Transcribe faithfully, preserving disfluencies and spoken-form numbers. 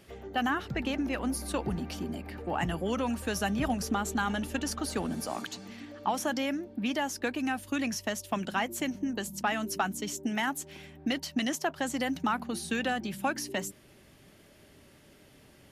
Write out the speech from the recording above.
Danach begeben wir uns zur Uniklinik, wo eine Rodung für Sanierungsmaßnahmen für Diskussionen sorgt. Außerdem, wie das Göckinger Frühlingsfest vom dreizehnten bis zweiundzwanzigsten März mit Ministerpräsident Markus Söder die Volksfeste